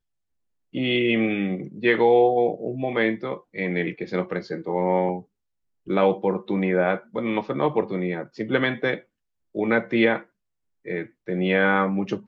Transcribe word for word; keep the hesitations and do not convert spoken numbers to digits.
Y mm, llegó un momento en el que se nos presentó la oportunidad, bueno, no fue una oportunidad, simplemente una tía eh, tenía muchos